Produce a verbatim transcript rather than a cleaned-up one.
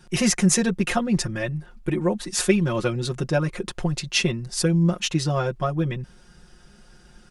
It is considered becoming to men, but it robs its female owners of the delicate pointed chin so much desired by women.